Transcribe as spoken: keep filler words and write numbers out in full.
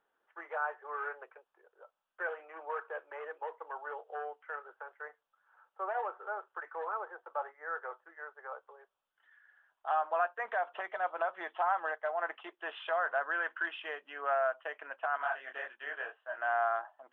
three guys who are in the fairly new work that made it. Most of them are real old, turn of the century. So that was that was pretty cool. That was just about a year ago, two years ago, I believe. Um, well, I think I've taken up enough of your time, Rick. I wanted to keep this short. I really appreciate you uh, taking the time out of your day to do this, and uh, and